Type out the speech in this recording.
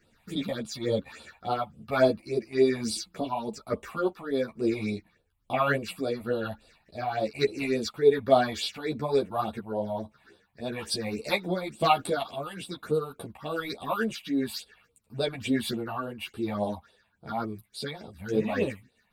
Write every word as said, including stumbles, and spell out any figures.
you can't see it, uh, but it is called Appropriately Orange Flavor. Uh, it is created by Stray Bullet Rock and Roll, and it's a egg white vodka, orange liqueur, Campari, orange juice, lemon juice, and an orange peel. Um, so yeah, very light.